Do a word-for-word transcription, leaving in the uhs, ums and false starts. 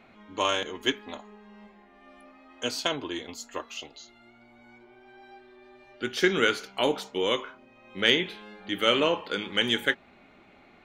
by Wittner. Assembly instructions. The Cinrest Augsburg made, developed and manufactured